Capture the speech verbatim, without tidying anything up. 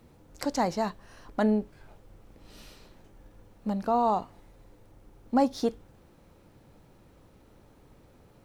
เข้าใจใช่มันมันก็ไม่คิด